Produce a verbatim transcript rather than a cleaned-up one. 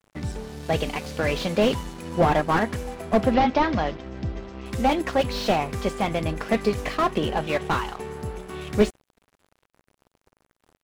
like an expiration date, watermark, or prevent download. Then click Share to send an encrypted copy of your file.